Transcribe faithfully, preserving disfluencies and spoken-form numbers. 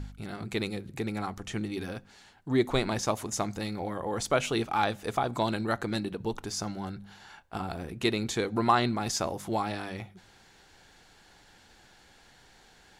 you know, getting a getting an opportunity to reacquaint myself with something, or or especially if I've if I've gone and recommended a book to someone, uh, getting to remind myself why I